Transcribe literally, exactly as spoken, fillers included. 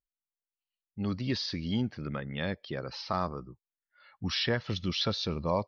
No dia seguinte de manhã, que era sábado, os chefes dos sacerdotes